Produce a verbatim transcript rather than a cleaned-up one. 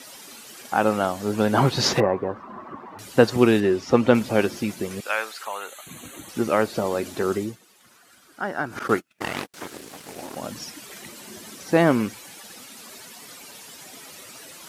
I don't know. There's really not much to say, I guess. That's what it is. Sometimes it's hard to see things. I always call it this art style like dirty. I I'm free once. Sam